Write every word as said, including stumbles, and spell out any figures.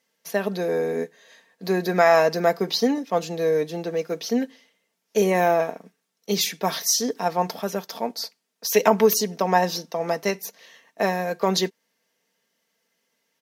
de, de, de, ma, de ma copine, enfin d'une de, d'une de mes copines. Et, euh, et je suis partie à vingt-trois heures trente. C'est impossible dans ma vie, dans ma tête. Euh, quand j'ai